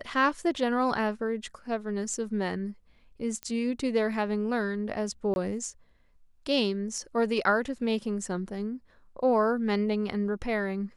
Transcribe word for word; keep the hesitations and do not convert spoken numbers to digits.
half the general average cleverness of men is due to their having learned, as boys, games, or the art of making something, or mending and repairing.